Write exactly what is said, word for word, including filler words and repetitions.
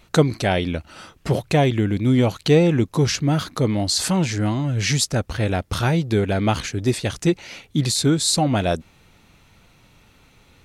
Comme Kyle. Pour Kyle le New-Yorkais, le cauchemar commence fin juin, juste après la Pride, la marche des fiertés. Il se sent malade.